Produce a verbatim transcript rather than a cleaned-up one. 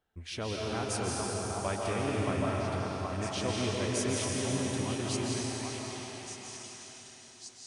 Shall it pass over by day and by night, and it shall be a vexation only to understand.